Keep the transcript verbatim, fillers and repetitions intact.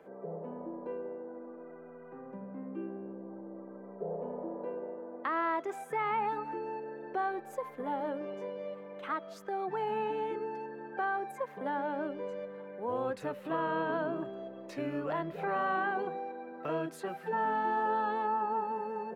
Add a sail, boats afloat. Catch the wind, boats afloat. Water flow to and fro, boats afloat.